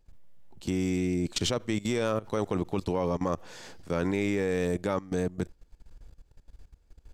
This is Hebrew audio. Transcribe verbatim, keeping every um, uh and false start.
כי כששאפי הגיע, קודם כל בכל תורה רמה, ואני גם